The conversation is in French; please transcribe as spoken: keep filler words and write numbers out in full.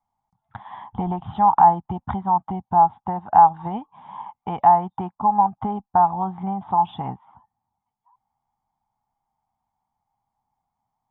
L'élection a été présentée par Steve Harvey et a été commentée par Roselyn Sanchez.